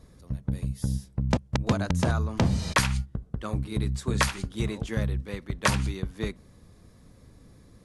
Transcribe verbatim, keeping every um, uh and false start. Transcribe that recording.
What I tell them, don't get it twisted, get it dreaded, baby, don't be a victim.